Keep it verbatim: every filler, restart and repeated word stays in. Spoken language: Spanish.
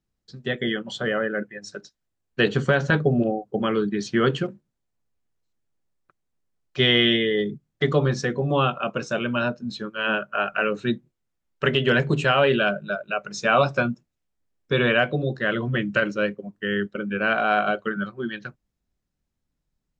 Sentía que yo no sabía bailar bien salsa. De hecho, fue hasta como, como a los dieciocho que, que comencé como a, a prestarle más atención a, a, a los ritmos. Porque yo la escuchaba y la, la, la apreciaba bastante, pero era como que algo mental, ¿sabes? Como que aprender a, a, a coordinar los movimientos.